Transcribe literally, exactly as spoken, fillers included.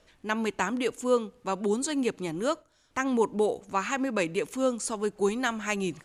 năm mươi tám địa phương và bốn doanh nghiệp nhà nước, tăng một bộ và hai mươi bảy địa phương so với cuối năm hai nghìn